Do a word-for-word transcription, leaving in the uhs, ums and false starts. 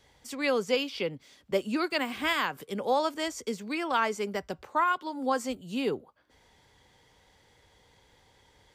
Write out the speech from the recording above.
This realization that you're going to have in all of this is realizing that the problem wasn't you.